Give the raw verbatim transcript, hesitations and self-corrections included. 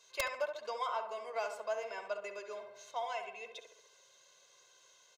chamber 'ਚ ਦੋਵਾਂ ਆਗੂਆਂ ਨੂੰ ਰਾਜ ਸਭਾ ਦੇ ਮੈਂਬਰ ਦੇ ਵਜੋਂ ਸਹੁੰ ਹੈ ਜਿਹੜੀ ਉਹ